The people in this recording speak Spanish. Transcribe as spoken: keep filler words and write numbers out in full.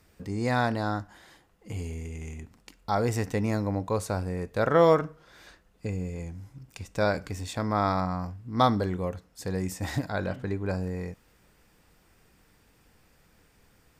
cotidiana, eh, a veces tenían como cosas de terror, eh, que, está, que se llama Mumblegore, se le dice a las películas de...